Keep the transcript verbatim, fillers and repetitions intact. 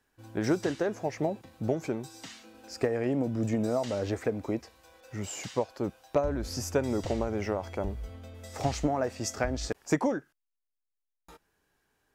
Les jeux Telltale, franchement, bon film. Skyrim, au bout d'une heure, bah, j'ai flemme quit. Je supporte pas le système de combat des jeux Arkham. Franchement, Life is Strange, c'est cool.